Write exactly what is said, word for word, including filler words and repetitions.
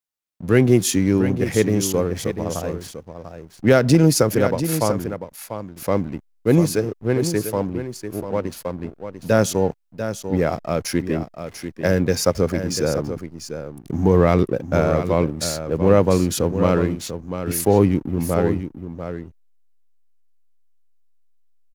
bringing to you bringing the hidden you stories the hidden of, our stories of our lives. We are dealing something, are about, dealing family. something about family. Family. When family. you say when, when you say, say family, when you say family, what is family? What is that's family? all. That's all we are uh, treating. We are, uh, treating. And the subtopic is, um, is um, moral, uh, moral values. Uh, the moral values of moral marriage. Of marriage. Before you you marry, you, you marry.